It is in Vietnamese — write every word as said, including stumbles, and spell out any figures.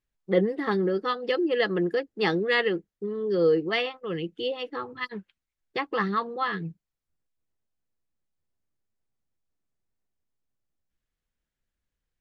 định thần được không? Giống như là mình có nhận ra được người quen rồi này kia hay không ha? Chắc là không quá.